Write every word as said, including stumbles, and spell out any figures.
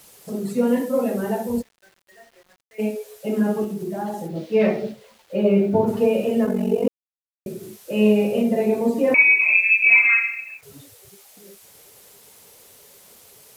soluciona el problema de la concentración de la tierra en una política de acceso a tierra. Eh, porque en la medida que eh, entreguemos tierra,